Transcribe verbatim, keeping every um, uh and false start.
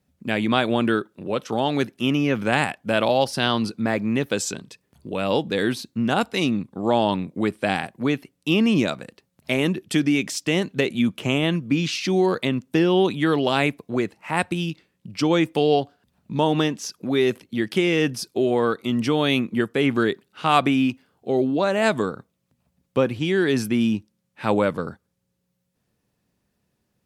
Now, you might wonder, what's wrong with any of that? That all sounds magnificent. Well, there's nothing wrong with that, with any of it. And to the extent that you can, be sure and fill your life with happy, joyful moments with your kids or enjoying your favorite hobby or whatever. But here is the however.